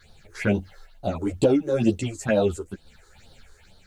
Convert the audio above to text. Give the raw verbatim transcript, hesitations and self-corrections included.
Uh, we don't know the details of the